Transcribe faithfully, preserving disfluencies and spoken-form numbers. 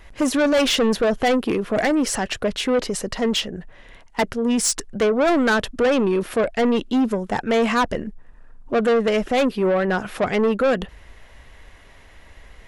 His relations will thank you for any such gratuitous attention. At least they will not blame you for any evil that may happen, whether they thank you or not for any good.